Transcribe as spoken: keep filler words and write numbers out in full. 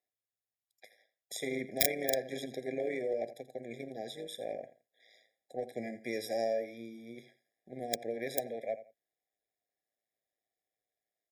Sí, no, y mira, yo siento que lo vivo harto con el gimnasio, o sea, como que uno empieza y uno va progresando rápido.